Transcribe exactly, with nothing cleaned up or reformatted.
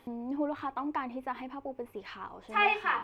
คุณลูกค้าต้องการที่จะให้ผ้าปูเป็นสีขาวใช่ไหมใช่ค่ะ